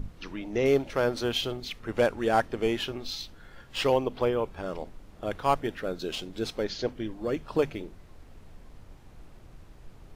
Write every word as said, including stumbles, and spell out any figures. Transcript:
rename transitions, prevent reactivations, show on the playout panel. Uh, copy a transition just by simply right-clicking